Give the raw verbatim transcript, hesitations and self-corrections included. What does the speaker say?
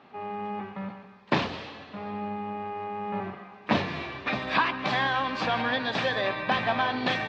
Hot town, summer in the city, back of my neck.